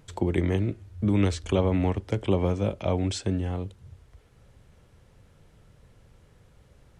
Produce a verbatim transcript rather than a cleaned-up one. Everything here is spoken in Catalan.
descobriment d'una esclava morta clavada a un senyal.